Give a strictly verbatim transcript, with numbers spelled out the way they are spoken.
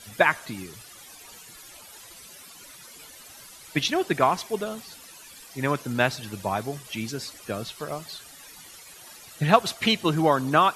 back to you. But you know what the gospel does? You know what the message of the Bible, Jesus, does for us? It helps people who are not